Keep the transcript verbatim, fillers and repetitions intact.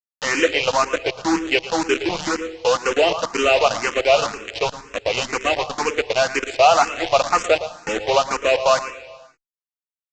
ee lix iyo labaatanka juun iyo kowda luulyo oo dhawaanka bilaabanaya magaalada muqdisho afhayeenka maamulka gobolka banaadir saalax cumar xasan oo kulanka faahfaahin